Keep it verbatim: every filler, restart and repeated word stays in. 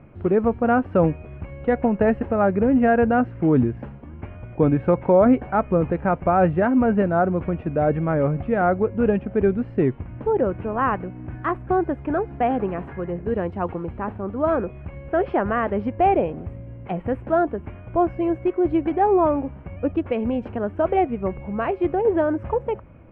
por evaporação, que acontece pela grande área das folhas. Quando isso ocorre, a planta é capaz de armazenar uma quantidade maior de água durante o período seco. Por outro lado, as plantas que não perdem as folhas durante alguma estação do ano são chamadas de perenes. Essas plantas possuem um ciclo de vida longo, o que permite que elas sobrevivam por mais de dois anos consecutivos.